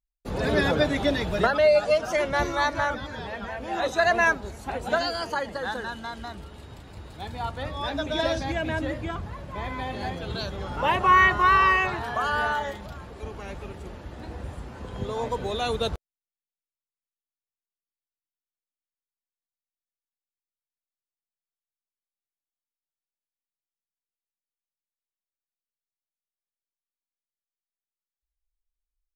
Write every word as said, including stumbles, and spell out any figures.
यहाँ पे देखिए ना एक बार। मैम एक एक second ma'am ma'am ma'am Aishwarya ma'am side side side ma'am ma'am ma'am यहाँ पे मैम रुकिया मैम रुकिया मैम मैम चल रहा है। बाय बाय बाय बाय करो बाय करो चुप। लोगों को बोला है उधर